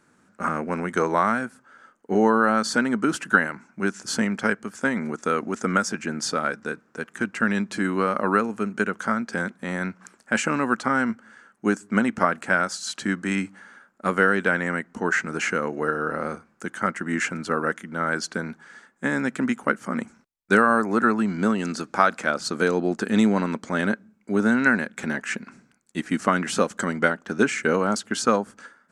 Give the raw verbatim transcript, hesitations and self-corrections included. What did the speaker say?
uh, when we go live, or uh, sending a boostergram with the same type of thing, with a with a message inside that, that could turn into a, a relevant bit of content, and has shown over time with many podcasts to be a very dynamic portion of the show where uh, the contributions are recognized and, and it can be quite funny. There are literally millions of podcasts available to anyone on the planet with an internet connection. If you find yourself coming back to this show, ask yourself,